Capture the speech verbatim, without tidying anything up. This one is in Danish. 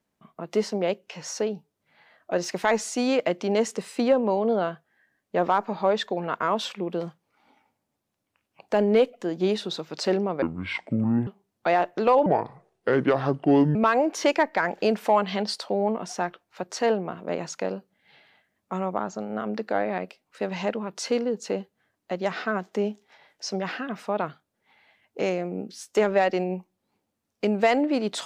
og det, som jeg ikke kan se. Og det skal faktisk sige, at de næste fire måneder, jeg var på højskolen og afsluttede, der nægtede Jesus at fortælle mig, hvad vi skulle. Og jeg lovede mig, at jeg har gået mange tiggergang ind foran hans trone og sagt, fortæl mig, hvad jeg skal. Og han var bare sådan, nej, det gør jeg ikke. For jeg vil have, at du har tillid til, at jeg har det, som jeg har for dig. Det har været en, en vanvittig